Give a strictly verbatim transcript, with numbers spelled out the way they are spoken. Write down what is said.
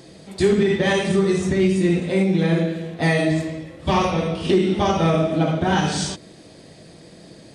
to be banned through his space in England, and Father King, Father Labash